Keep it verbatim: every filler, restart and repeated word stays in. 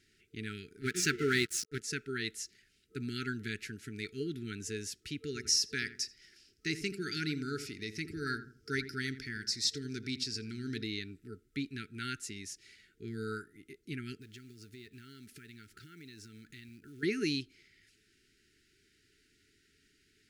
You know, what separates what separates the modern veteran from the old ones is people expect, they think we're Audie Murphy. They think we're our great-grandparents who stormed the beaches of Normandy and were beating up Nazis, or, you know, out in the jungles of Vietnam fighting off communism. And really,